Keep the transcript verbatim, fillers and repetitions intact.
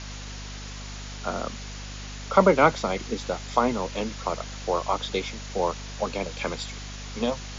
Um, carbon dioxide is the final end product for oxidation for organic chemistry. You know,